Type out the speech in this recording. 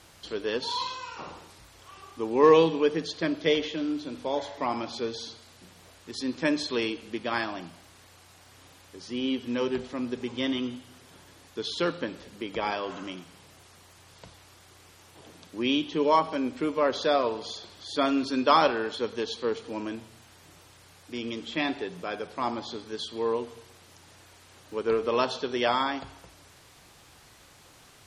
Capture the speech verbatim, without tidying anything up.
For this, the world with its temptations and false promises is intensely beguiling. As Eve noted from the beginning, the serpent beguiled me. We too often prove ourselves sons and daughters of this first woman, being enchanted by the promise of this world, whether of the lust of the eye,